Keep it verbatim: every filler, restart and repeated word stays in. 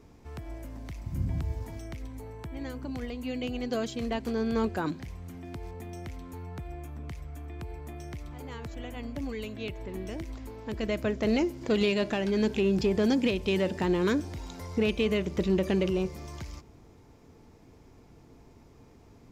ഇനി നമുക്ക് മുള്ളങ്കി കൊണ്ട് എങ്ങനെ ദോശ ഉണ്ടാക്കുന്നതെന്ന് നോക്കാം. അതിനാവശ്യമുള്ള രണ്ട് മുള്ളങ്കി എടുത്തിട്ടുണ്ട്. നമുക്ക് ഇതേപോലെ തന്നെ തൊലിയൊക്കെ കളഞ്ഞൊന്ന് ക്ലീൻ ചെയ്തൊന്ന് ഗ്രേറ്റ് ചെയ്തെടുക്കാനാണ്. ഗ്രേറ്റ് ചെയ്തെടുത്തിട്ടുണ്ട്, കണ്ടില്ലേ?